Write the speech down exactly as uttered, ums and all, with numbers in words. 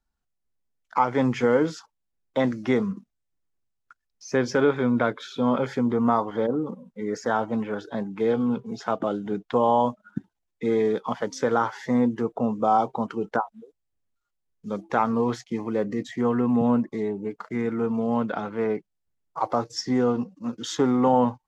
Avengers Endgame. C'est, c'est le film d'action, un film de Marvel, et c'est Avengers Endgame. Ça parle de Thor, et en fait, c'est la fin de combat contre Thanos. Donc, Thanos qui voulait détruire le monde et recréer le monde avec, à partir, selon